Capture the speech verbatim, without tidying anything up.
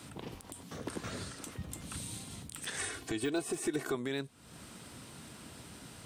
Entonces yo no sé si les conviene